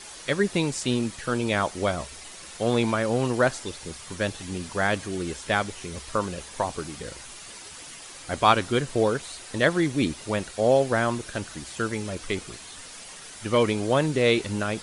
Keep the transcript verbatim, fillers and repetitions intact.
Everything seemed turning out well. Only my own restlessness prevented me gradually establishing a permanent property there. I bought a good horse, and every week went all round the country serving my papers, devoting one day and night